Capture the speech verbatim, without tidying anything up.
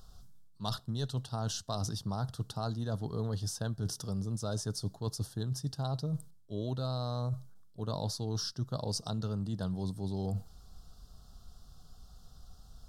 macht mir total Spaß. Ich mag total Lieder, wo irgendwelche Samples drin sind, sei es jetzt so kurze Filmzitate oder, oder auch so Stücke aus anderen Liedern, wo, wo so